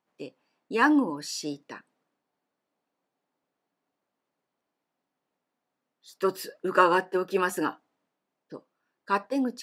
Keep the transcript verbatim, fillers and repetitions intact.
でヤグを敷いた。一つ伺っておきますが、と勝手口